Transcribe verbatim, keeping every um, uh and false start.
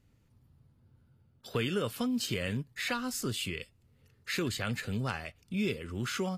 回乐峰前沙似雪，受降城外月如霜。